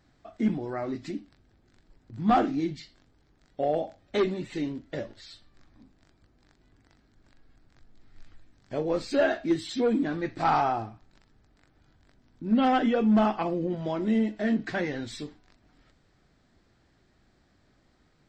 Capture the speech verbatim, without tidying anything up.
immorality, marriage, or anything else. I was say yesro nyame pa na yema ahomone enka yenso